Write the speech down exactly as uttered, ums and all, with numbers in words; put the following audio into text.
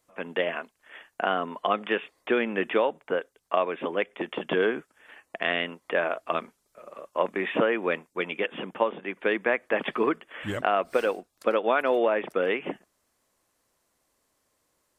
up and down. Um, I'm just doing the job that I was elected to do, and uh, I'm uh, obviously when, when you get some positive feedback, that's good. Yep. Uh, but it but it won't always be.